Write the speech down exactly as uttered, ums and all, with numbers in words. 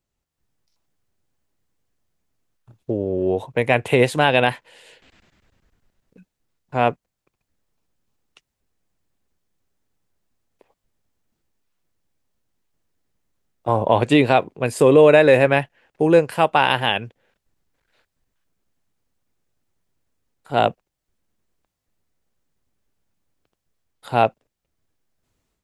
โอ้โหเป็นการเทสมากกันนะครับอ๋ออ๋อจริงครับมันโซโล่ได้เลยใช่ไหมพวกเรื่องข้าวปลาอาหารครับครับ